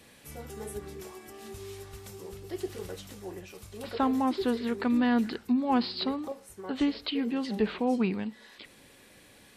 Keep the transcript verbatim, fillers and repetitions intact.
на загибах. Вот, вот эти трубочки более жесткие. Some masters recommend moisten these tubules before weaving.